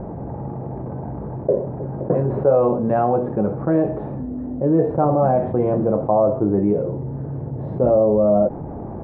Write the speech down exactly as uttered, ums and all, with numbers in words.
And so now it's going to print, and this time I actually am going to pause the video. So uh,